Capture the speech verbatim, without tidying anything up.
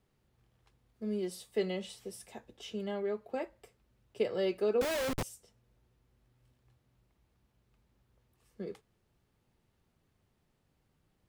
Let me just finish this cappuccino real quick. Can't let it go to waste. Let me